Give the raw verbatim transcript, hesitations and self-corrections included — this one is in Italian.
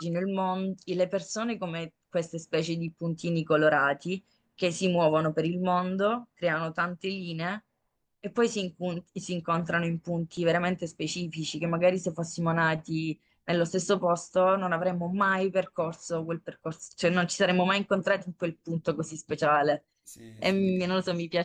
il mondo, le persone come queste specie di puntini colorati che si muovono per il mondo, creano tante linee e poi si, incun- si incontrano in punti veramente specifici che magari se fossimo nati nello stesso posto non avremmo mai percorso quel percorso, cioè non ci saremmo mai incontrati in quel punto così speciale. Sì, E sì. mi- non lo so, mi piace